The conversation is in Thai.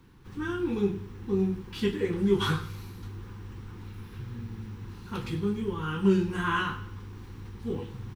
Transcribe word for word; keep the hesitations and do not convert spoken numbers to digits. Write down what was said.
แม่งมึงมึงคิดเองมึงอยู่วะหากคิดมึงอยู่วะมึงนะโห